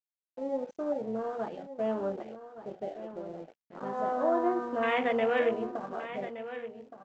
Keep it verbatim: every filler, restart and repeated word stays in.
Oh, so you know, like your friend was like posted alone. I was like, oh, that's nice. I never really thought about that.